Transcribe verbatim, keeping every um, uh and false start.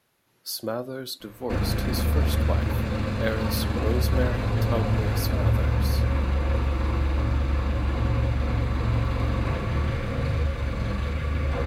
Smathers divorced his first wife, heiress Rosemary Tumley Smathers.